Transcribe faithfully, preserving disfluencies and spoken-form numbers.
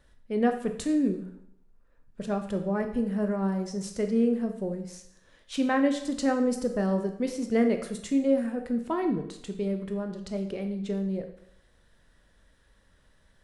Enough for two. But after wiping her eyes and steadying her voice, she managed to tell Mister Bell that Missus Lennox was too near her confinement to be able to undertake any journey.